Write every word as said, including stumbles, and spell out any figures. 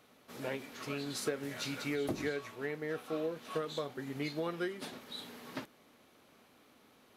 nineteen seventy G T O Judge Ram Air four front bumper. You need one of these?